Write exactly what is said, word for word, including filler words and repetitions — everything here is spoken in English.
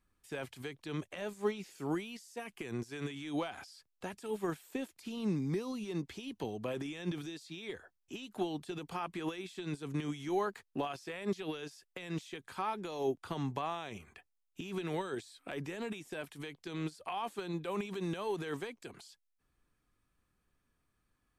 theft victim every three seconds in the U S. That's over fifteen million people by the end of this year, equal to the populations of New York, Los Angeles, and Chicago combined. Even worse, identity theft victims often don't even know they're victims.